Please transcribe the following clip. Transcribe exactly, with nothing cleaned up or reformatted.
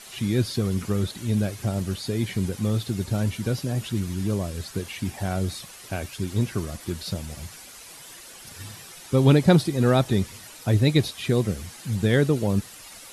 she is so engrossed in that conversation that most of the time she doesn't actually realize that she has actually interrupted someone. But when it comes to interrupting, I think it's children. They're the ones